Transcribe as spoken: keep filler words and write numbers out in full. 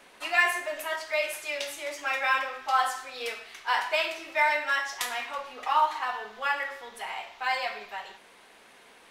You guys have been such great students. Here's my round of applause for you. Uh, thank you very much, and I hope you all have a wonderful day. Bye, everybody.